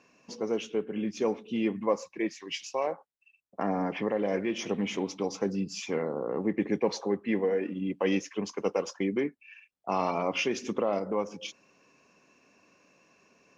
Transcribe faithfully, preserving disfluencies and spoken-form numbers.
сказать, что я прилетел в Киев двадцать третьего числа февраля, вечером еще успел сходить, выпить литовского пива и поесть крымско-татарской еды. А в шесть утра двадцать четвёртого